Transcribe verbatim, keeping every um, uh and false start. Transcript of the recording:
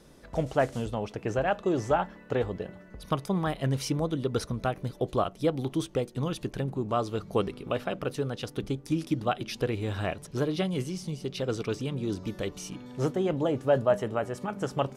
комплектною, знову ж таки, зарядкою за три години. Смартфон має ен еф сі-модуль для безконтактних оплат, є Bluetooth п'ять і нуль з підтримкою базових кодеків, Wi-Fi працює на частоті тільки два і чотири гігаерця, заряджання здійснюється через роз'єм ю ес бі Type-C. зет те є Blade ві двадцять двадцять Smart – це смартфон